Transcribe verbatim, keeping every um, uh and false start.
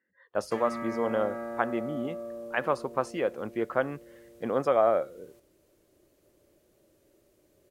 dass sowas wie so eine Pandemie einfach so passiert und wir können in unserer